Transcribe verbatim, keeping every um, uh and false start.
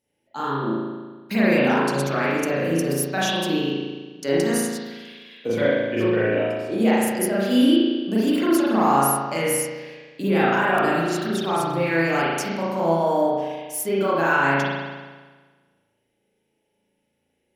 um, periodontist, right? He's a, he's a specialty dentist. That's right. He's a periodontist. Yes. And so he, but he comes across as, you know, I don't know, he just comes across very, like, typical single guy